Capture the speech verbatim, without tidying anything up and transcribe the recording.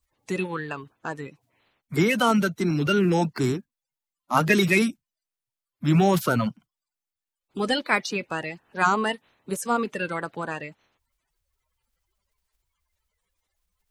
திருவுள்ளம் அது. வேதாந்தத்தின் முதல் நோக்கு அகலிகை விமோசனம். முதல் காட்சியை பாரு. ராமர் விஸ்வாமித்திரரோட போறாரு.